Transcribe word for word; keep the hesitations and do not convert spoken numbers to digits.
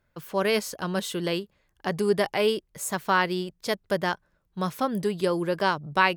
forest ꯑꯃꯁꯨ ꯂꯩ, ꯑꯗꯨꯗ ꯑꯩ ꯁꯐꯥꯔꯤ ꯆꯠꯄꯗ ꯃꯐꯝꯗꯨ ꯌꯧꯔꯒ ꯕꯥꯏꯛ